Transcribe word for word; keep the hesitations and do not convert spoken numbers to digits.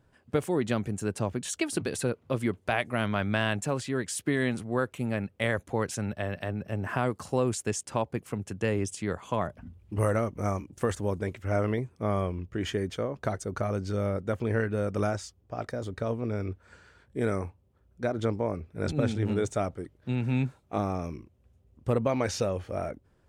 Before we jump into the topic, just give us a bit of your background, my man. Tell us your experience working in airports and, and, and how close this topic from today is to your heart. Word up. Um, first of all, thank you for having me. Um, appreciate y'all. Cocktail College, uh, definitely heard uh, the last podcast with Kelvin, and, you know, got to jump on, and especially mm-hmm. for this topic. Mm-hmm. Um, but about myself, uh,